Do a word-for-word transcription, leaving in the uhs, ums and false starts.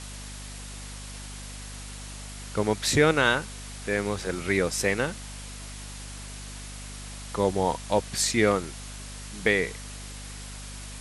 Como opción A tenemos el río Sena. Como opción B